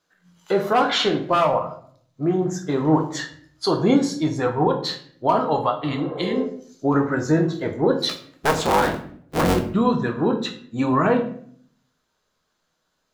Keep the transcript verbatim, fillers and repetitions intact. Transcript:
A fraction power means a root. So this is a root, one over n. N will represent a root. That's why when you do the root, you write